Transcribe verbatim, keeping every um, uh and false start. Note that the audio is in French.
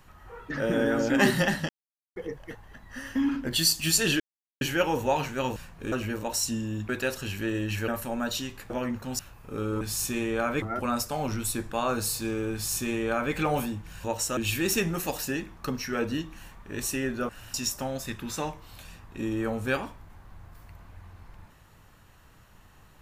Euh... tu, tu sais, je, je vais revoir, je vais revoir. Je vais voir si peut-être je vais, je vais l'informatique avoir une console. Euh, c'est avec, ouais. Pour l'instant, je sais pas, c'est avec l'envie. Voir ça. Je vais essayer de me forcer, comme tu as dit, essayer d'avoir l'assistance et tout ça, et on verra.